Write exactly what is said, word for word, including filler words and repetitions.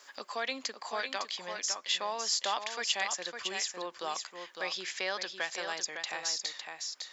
According to court documents, Shaw was stopped for checks at a police roadblock where he failed a breathalyzer test.